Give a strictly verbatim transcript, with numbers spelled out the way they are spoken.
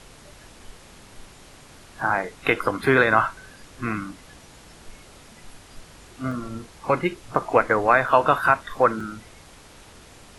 ใช่เก่งสมชื่อเลยเนาะอืมอืมคนที่ประกวดเดอะไวท์เขาก็คัดคน